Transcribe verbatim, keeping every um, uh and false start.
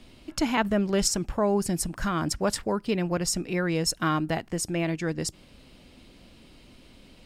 to have them list some pros and some cons. What's working and what are some areas um, that this manager, this